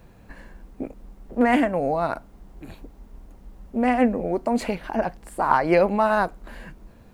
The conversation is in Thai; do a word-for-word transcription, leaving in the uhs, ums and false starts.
แม่หนูอ่ะแม่หนูต้องใช้ค่ารักษาเยอะมาก